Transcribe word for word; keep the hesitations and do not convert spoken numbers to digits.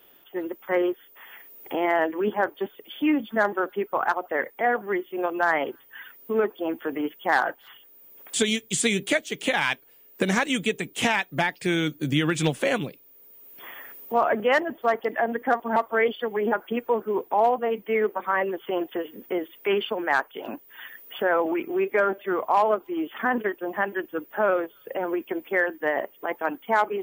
into place. And we have just a huge number of people out there every single night looking for these cats. So you so you catch a cat, then how do you get the cat back to the original family? Well, again, it's like an undercover operation. We have people who all they do behind the scenes is, is facial matching. So we, we go through all of these hundreds and hundreds of posts, and we compare the, like on Tabby's